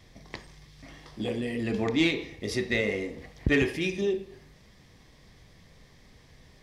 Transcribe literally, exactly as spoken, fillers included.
Le, le, le bordier, c'était le figue.